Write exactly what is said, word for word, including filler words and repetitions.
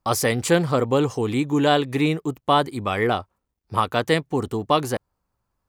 Ascension herbal Holi गुलाल green उत्पाद इबाडला, म्हाका तें परतुवपाक जाय.